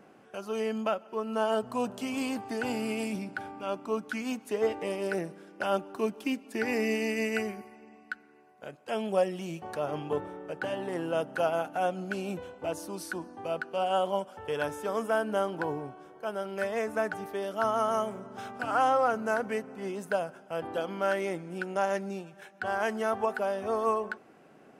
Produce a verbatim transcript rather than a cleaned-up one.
Nazoimba po nako kite, nako kite, nako kite. Natangwa likambo, batalelaka ami, basusu ba parents, relations anango, kanangeza différent. Awa na betisa, atamaye ningani, nanya bwakayo.